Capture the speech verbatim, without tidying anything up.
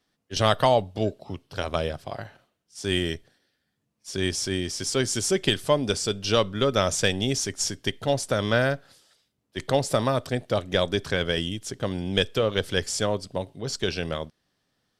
j'ai encore beaucoup de travail à faire. C'est, c'est, c'est, c'est, ça, c'est ça qui est le fun de ce job-là d'enseigner, c'est que t'es constamment, t'es constamment en train de te regarder travailler, tu sais, comme une méta-réflexion du bon, où est-ce que j'ai merdé?